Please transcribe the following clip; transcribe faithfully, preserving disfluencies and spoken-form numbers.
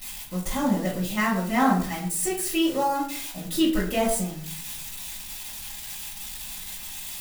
We'll tell her that we have a valentine six feet long and keep her guessing.